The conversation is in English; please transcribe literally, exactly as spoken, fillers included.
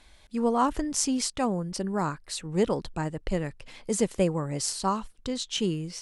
You will often see stones and rocks riddled by the Piddock as if they were as soft as cheese.